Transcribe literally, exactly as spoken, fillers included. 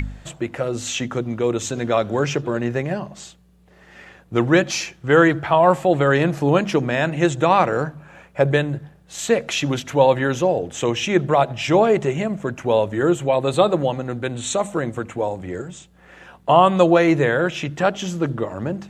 because she couldn't go to synagogue worship or anything else. The rich, very powerful, very influential man, his daughter had been sick. She was twelve years old. So she had brought joy to him for twelve years, while this other woman had been suffering for twelve years. On the way there, she touches the garment,